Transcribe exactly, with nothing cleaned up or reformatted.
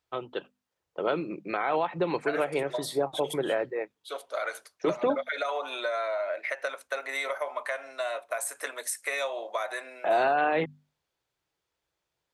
هانتر، تمام، معاه واحدة المفروض رايح ينفذ فيها حكم الإعدام. شفت عرفته شفته؟ يروحوا يلاقوا الحتة اللي في التلج دي، يروحوا مكان بتاع الست المكسيكية وبعدين اي